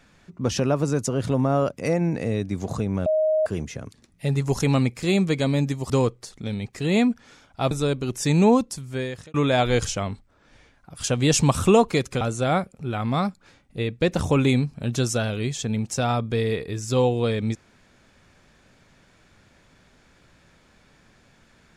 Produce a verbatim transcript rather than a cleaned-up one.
בשלב הזה צריך לומר, אין אה, דיווחים על מקרים שם. אין דיווחים על מקרים וגם אין דיווחדות למקרים, אבל זה ברצינות והחלו להיערך שם. עכשיו יש מחלוקת כזה, למה? בית החולים אל-ג'זאירי, שנמצא באזור